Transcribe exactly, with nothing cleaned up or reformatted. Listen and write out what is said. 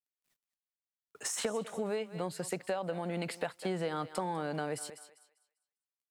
s'y retrouver dans ce secteur demande une expertise et un temps d'investissement.